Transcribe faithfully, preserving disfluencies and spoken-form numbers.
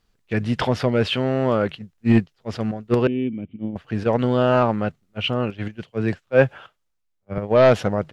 qui a dix transformations, euh, qui se transforme en doré, maintenant en freezer noir, ma- machin. J'ai vu deux, trois extraits. Euh, voilà, ça m'intéresse.